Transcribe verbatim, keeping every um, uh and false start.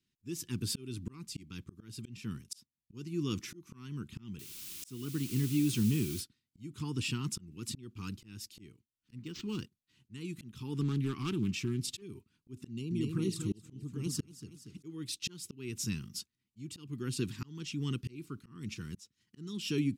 This episode is brought to you by Progressive Insurance. Whether you love true crime or comedy, celebrity interviews or news, you call the shots on what's in your podcast queue. And guess what? Now you can call them on your auto insurance too with the Name Your Price tool from Progressive. It works just the way it sounds. You tell Progressive how much you want to pay for car insurance, and they'll show you